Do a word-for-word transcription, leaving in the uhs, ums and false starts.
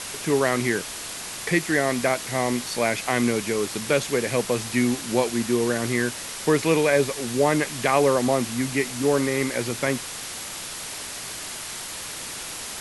to around here. Patreon.com slash I'm No Joe is the best way to help us do what we do around here. For as little as one dollar a month, you get your name as a thank you.